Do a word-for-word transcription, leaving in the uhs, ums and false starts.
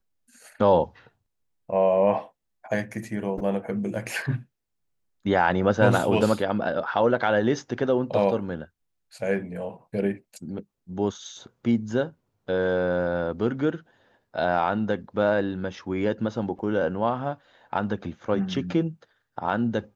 اه. اه، حاجات كتير والله، انا بحب الاكل. يعني مثلا بص قدامك يا بص. عم، هقول لك على ليست كده وانت اختار اه، منها. ساعدني، اه يا ريت. م- بص، بيتزا، آه برجر، آه عندك بقى المشويات مثلا بكل انواعها، عندك الفرايد مم. تشيكن، عندك